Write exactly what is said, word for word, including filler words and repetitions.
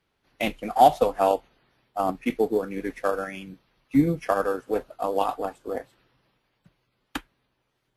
and can also help um, people who are new to chartering do charters with a lot less risk.